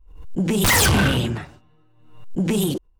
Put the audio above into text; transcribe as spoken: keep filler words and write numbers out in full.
Beat game. Beat.